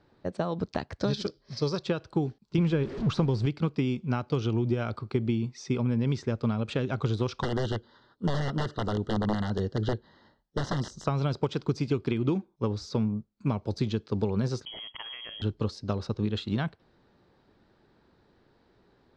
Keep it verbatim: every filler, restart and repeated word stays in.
alebo takto. Čo, zo začiatku, tým, že už som bol zvyknutý na to, že ľudia ako keby si o mne nemyslia to najlepšie, akože zo školy, že nevkladajú úplne do mňa nádeje. Takže ja som samozrejme z počiatku cítil krivdu, lebo som mal pocit, že to bolo nezaslúžené, že proste dalo sa to vyriešiť inak.